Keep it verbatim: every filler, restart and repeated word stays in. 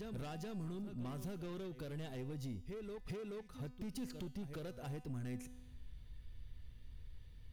राजा म्हणून माझा गौरव करण्याऐवजी हे लोक हे लोक हत्तीची स्तुती करत आहेत म्हणायचे.